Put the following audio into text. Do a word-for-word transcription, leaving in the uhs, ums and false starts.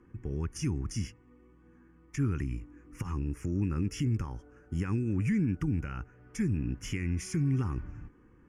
播旧迹，这里仿佛能听到洋务运动的震天声浪，